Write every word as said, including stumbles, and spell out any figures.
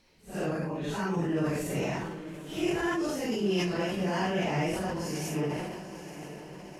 Lo que conversamos, lo que sea. ¿Qué tanto seguimiento hay que darle a esa posición?